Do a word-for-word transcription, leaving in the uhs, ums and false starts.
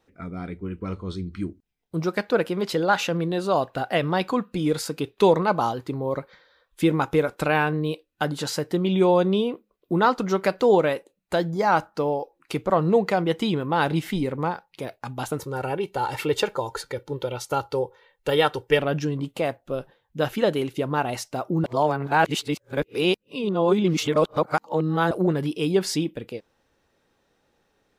a dare quel qualcosa in più. Un giocatore che invece lascia Minnesota è Michael Pierce, che torna a Baltimore, firma per tre anni a diciassette milioni. Un altro giocatore tagliato che però non cambia team ma rifirma, che è abbastanza una rarità, è Fletcher Cox, che appunto era stato tagliato per ragioni di cap da Philadelphia, ma resta una, una di A F C, perché